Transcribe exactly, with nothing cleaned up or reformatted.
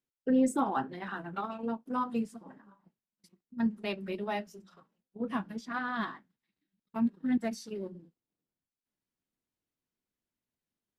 รีสอร์ทเลยค่ะ แล้วก็รอบ ๆ รีสอร์ทอะค่ะ มันเต็มไปด้วยภูเขา ธรรมชาติ ค่อนข้างจะชิล